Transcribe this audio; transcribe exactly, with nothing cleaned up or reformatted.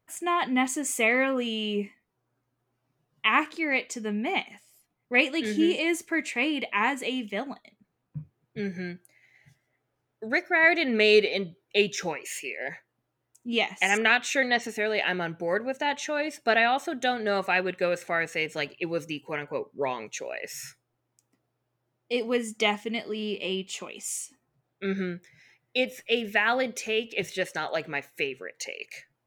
it's not necessarily accurate to the myth, right? Like, mm-hmm. he is portrayed as a villain. Mm-hmm. Rick Riordan made in a choice here. Yes. And I'm not sure necessarily I'm on board with that choice, but I also don't know if I would go as far as say it's like it was the quote-unquote wrong choice. It was definitely a choice. Mm-hmm. It's a valid take, it's just not like my favorite take.